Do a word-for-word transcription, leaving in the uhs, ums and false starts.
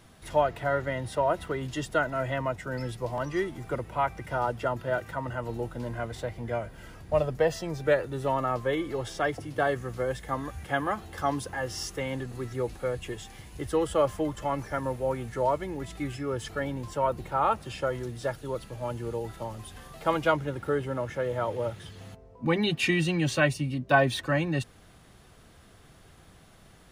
tight caravan sites where you just don't know how much room is behind you. You've got to park the car, jump out, come and have a look, and then have a second go. One of the best things about the Design R V, your Safety Dave reverse cam camera comes as standard with your purchase. It's also a full-time camera while you're driving, which gives you a screen inside the car to show you exactly what's behind you at all times. Come and jump into the Cruiser and I'll show you how it works. When you're choosing your Safety Dave screen, there's